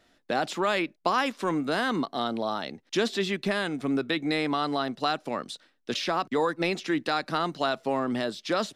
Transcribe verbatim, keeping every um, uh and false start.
That's right. Buy from them online, just as you can from the big-name online platforms. The Shop Your Main Street dot com platform has just